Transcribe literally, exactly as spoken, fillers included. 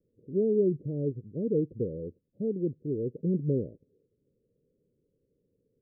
railroad ties, white oak barrels, hardwood floors, and more.